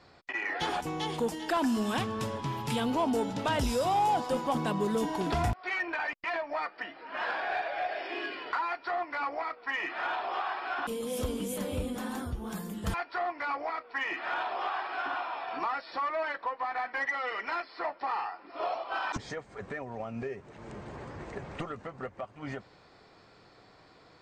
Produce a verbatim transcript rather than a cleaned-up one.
Kokamwa yango mobali o to porta boloko. Tinda ye wapi? Atonga wapi? Atonga wapi? Masolo e kobandege na sopa. Le chef était un Rwandais. Tout le peuple partout.